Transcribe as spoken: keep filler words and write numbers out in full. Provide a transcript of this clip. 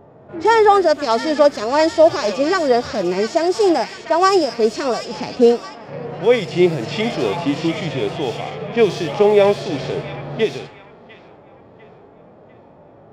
陈忠则表示说，蒋万安说话已经让人很难相信了。蒋万安也回呛了一起来听。我已经很清楚地提出具体的做法，就是中央速审业者。